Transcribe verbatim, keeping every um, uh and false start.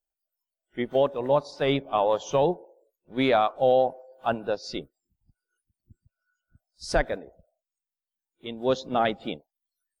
Before the Lord save our soul, we are all under sin. Secondly, in verse nineteen,